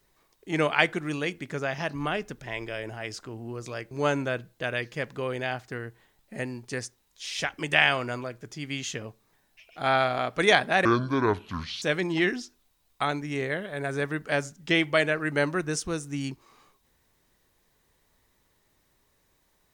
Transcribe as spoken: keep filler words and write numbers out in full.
You know, I could relate because I had my Topanga in high school who was like one that, that I kept going after and just shot me down on like the T V show. Uh, but yeah, that ended after seven years on the air. And as every as Gabe might not remember, this was the